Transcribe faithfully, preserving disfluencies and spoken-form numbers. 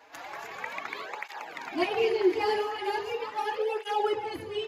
Ladies and gentlemen, I think a lot of you know what this means.